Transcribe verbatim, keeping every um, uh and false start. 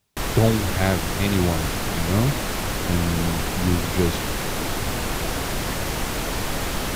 don't have anyone, you know, and you just